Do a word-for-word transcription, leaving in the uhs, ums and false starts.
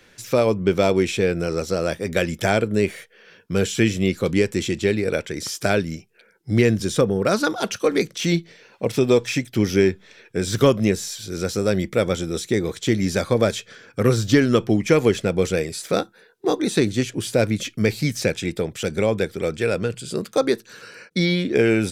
Odbywały się na zasadach egalitarnych. Mężczyźni i kobiety siedzieli, raczej stali między sobą razem, aczkolwiek ci ortodoksi, którzy zgodnie z zasadami prawa żydowskiego chcieli zachować rozdzielnopłciowość nabożeństwa, mogli sobie gdzieś ustawić mechicę, czyli tą przegrodę, która oddziela mężczyzn od kobiet i